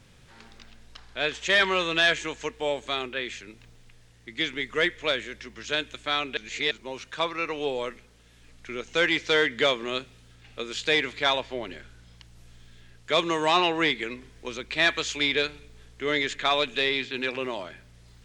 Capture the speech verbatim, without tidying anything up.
As chairman of the National Football Foundation, it gives me great pleasure to present the foundation's most coveted award to the thirty-third governor of the state of California. Governor Ronald Reagan was a campus leader during his college days in Illinois.